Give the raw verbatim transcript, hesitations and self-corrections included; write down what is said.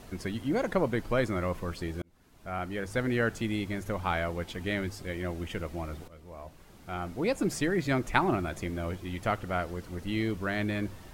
And so you, you had a couple big plays in that oh four season. Um, you had a seventy-yard T D against Ohio, which again was you know we should have won as, as well. Um, we had some serious young talent on that team, though. You talked about with with you, Brandon.